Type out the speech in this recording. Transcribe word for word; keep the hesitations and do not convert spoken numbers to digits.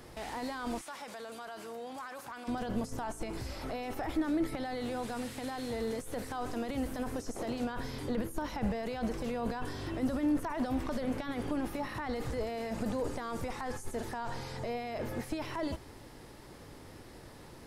آلام وصاحبة للمرض ومعروف عنه مرض مستعصي. فإحنا من خلال اليوغا، من خلال الاسترخاء وتمارين التنفس السليمة اللي بتصاحب رياضة اليوغا، إنه بنساعدهم قدر الإمكان يكونوا في حالة هدوء تام، في حالة استرخاء، في حالة